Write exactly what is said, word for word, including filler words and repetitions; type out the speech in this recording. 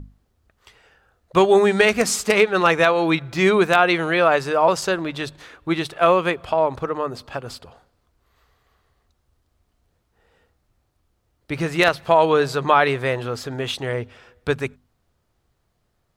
But when we make a statement like that, what we do without even realizing it, all of a sudden we just we just elevate Paul and put him on this pedestal. Because yes, Paul was a mighty evangelist and missionary, but the